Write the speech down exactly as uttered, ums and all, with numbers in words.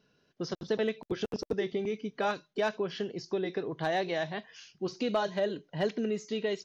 तो सबसे पहले क्वेश्चंस को देखेंगे कि का क्या क्वेश्चन इसको लेकर उठाया गया है। उसके बाद हेल्थ हेल्थ मिनिस्ट्री का इस